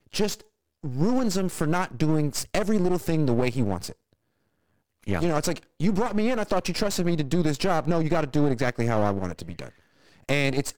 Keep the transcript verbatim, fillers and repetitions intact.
just ruins him for not doing every little thing the way he wants it. Yeah. You know, it's like, you brought me in, I thought you trusted me to do this job. No, you got to do it exactly how I want it to be done. And it's